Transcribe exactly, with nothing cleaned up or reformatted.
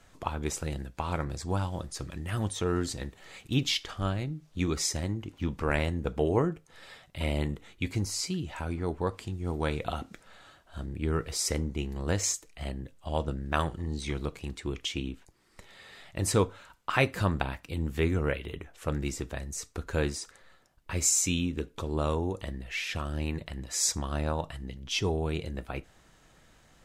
obviously on the bottom as well, and some announcers. And each time you ascend, you brand the board, and you can see how you're working your way up um, your ascending list and all the mountains you're looking to achieve. And so I come back invigorated from these events because I see the glow and the shine and the smile and the joy and the vitality.